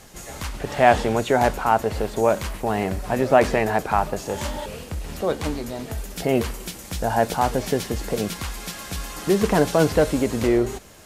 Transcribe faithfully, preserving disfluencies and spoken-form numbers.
Potassium, what's your hypothesis? What flame? I just like saying hypothesis. Let's go with pink again. Pink. The hypothesis is pink. This is the kind of fun stuff you get to do